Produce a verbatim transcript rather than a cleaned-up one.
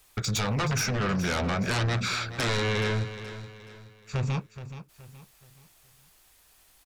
Açacağını da düşünüyorum bir yandan. Yani eee Hı hı.